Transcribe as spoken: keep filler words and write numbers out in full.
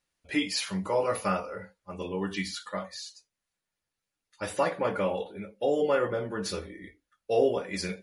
Peace from God our Father and the Lord Jesus Christ. I thank my God in all my remembrance of you, always in